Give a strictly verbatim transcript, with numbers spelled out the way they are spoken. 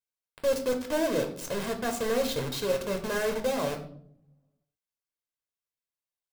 His performance and her fascination she had to have married well.